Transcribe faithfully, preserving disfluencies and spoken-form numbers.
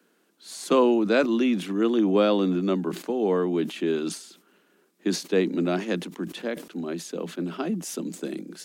So that leads really well into number four, which is his statement, I had to protect myself and hide some things.